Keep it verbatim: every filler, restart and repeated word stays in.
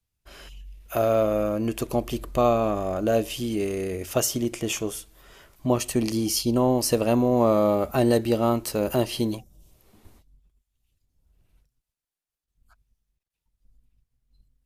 Euh, ne te complique pas la vie et facilite les choses. Moi, je te le dis, sinon, c'est vraiment euh, un labyrinthe euh, infini.